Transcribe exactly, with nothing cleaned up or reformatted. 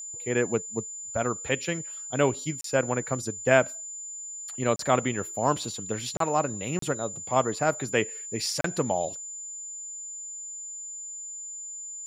it with, with better pitching. I know Heath said when it comes to depth, you know, it's got to be in your farm system. There's just not a lot of names right now that the Padres have because they they sent them all.